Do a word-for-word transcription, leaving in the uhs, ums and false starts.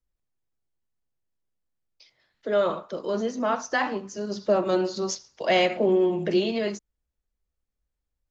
Pronto, os esmaltes da Hits, os, pelo menos os é, com brilho, eles